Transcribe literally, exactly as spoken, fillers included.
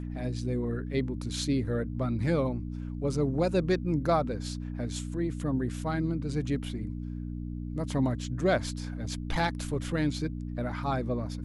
as they were able to see her at Bun Hill, was a weather-bitten goddess, as free from refinement as a gypsy, not so much dressed as packed for transit at a high velocity.